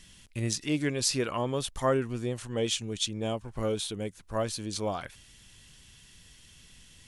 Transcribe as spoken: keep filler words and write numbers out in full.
In his eagerness he had almost parted with the information which he now proposed to make the price of his life.